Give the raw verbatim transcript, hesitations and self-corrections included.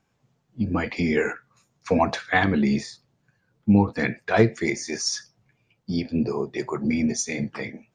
You might hear font families more than typefaces, even though they could mean the same thing.